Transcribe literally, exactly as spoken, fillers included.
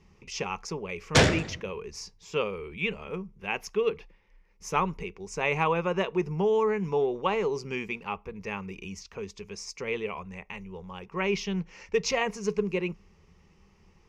sharks away from beachgoers. So, you know, that's good. Some people say, however, that with more and more whales moving up and down the east coast of Australia on their annual migration, the chances of them getting